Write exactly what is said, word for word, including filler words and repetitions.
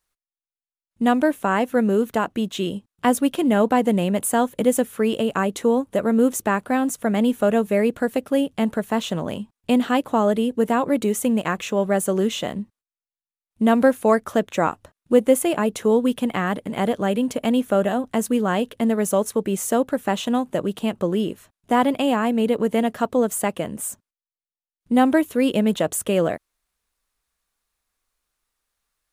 Number five. Remove dot b g. As we can know by the name itself, it is a free A I tool that removes backgrounds from any photo very perfectly and professionally, in high quality without reducing the actual resolution. Number four. ClipDrop. With this A I tool we can add and edit lighting to any photo as we like, and the results will be so professional that we can't believe that an A I made it within a couple of seconds. Number three. Image Upscaler.